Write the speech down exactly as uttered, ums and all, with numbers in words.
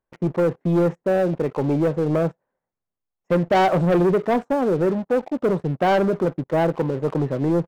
tipo de fiesta, entre comillas, es más sentar, o sea, salir de casa, beber un poco, pero sentarme, platicar, conversar con mis amigos.